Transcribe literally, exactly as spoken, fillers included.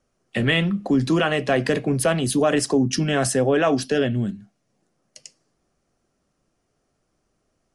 Hemen, kulturan eta ikerkuntzan izugarrizko hutsunea zegoela uste genuen.